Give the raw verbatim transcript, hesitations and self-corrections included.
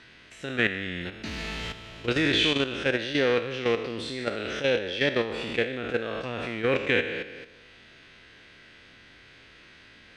ثمانين. وزير الشؤون الخارجية والهجرة والتوصيل بالخارج يدعو في كلمة ألقاها في نيويورك